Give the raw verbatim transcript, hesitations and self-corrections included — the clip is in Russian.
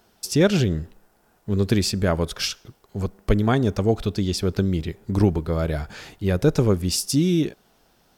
стержень внутри себя, вот, вот понимание того, кто ты есть в этом мире, грубо говоря. И от этого вести